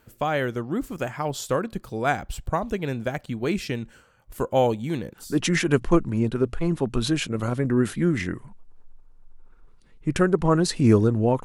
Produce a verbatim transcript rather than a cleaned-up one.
fire, the roof of the house started to collapse, prompting an evacuation for all units. That you should have put me into the painful position of having to refuse you. He turned upon his heel and walked